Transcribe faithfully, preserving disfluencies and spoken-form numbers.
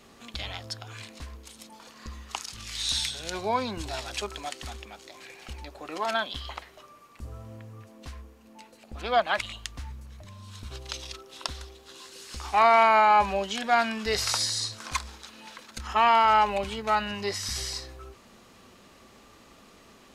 みたいなやつがすごいんだが、ちょっと待って待って待って。でこれは何？これは何？はあ、文字盤です。はあ、文字盤です。